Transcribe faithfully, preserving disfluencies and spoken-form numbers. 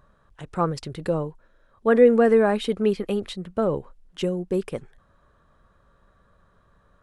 I promised him to go, wondering whether I should meet an ancient beau, Joe Bacon.